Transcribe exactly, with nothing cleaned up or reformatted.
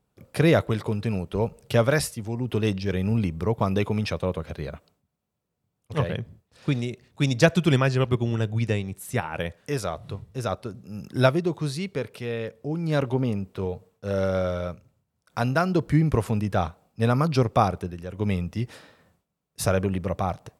crea quel contenuto che avresti voluto leggere in un libro quando hai cominciato la tua carriera. Ok. okay. Quindi, quindi già tu, tu lo immagini proprio come una guida a iniziare. Esatto, esatto. La vedo così perché ogni argomento, eh, andando più in profondità, nella maggior parte degli argomenti, sarebbe un libro a parte.